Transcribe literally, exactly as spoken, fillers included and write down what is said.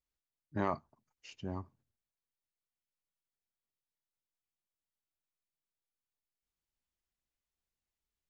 Ja, verstehe.